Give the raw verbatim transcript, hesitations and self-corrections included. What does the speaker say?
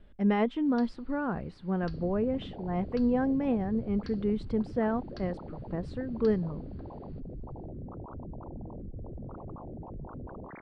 Imagine my surprise when a boyish, laughing young man introduced himself as Professor Glenholdt.